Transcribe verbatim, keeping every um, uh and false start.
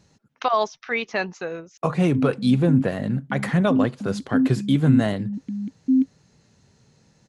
false pretenses. Okay, but even then, I kind of liked this part because even then,